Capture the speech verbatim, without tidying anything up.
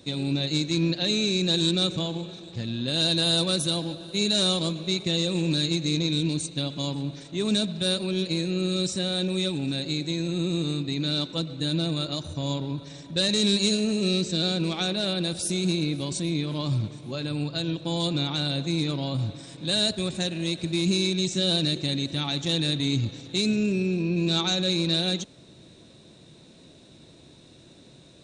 يومئذ أين المفر كلا لا وزر إلى ربك يومئذ المستقر ينبأ الإنسان يومئذ بما قدم وأخر بل الإنسان على نفسه بصيرة ولو ألقى معاذيره لا تحرك به لسانك لتعجل به إن علينا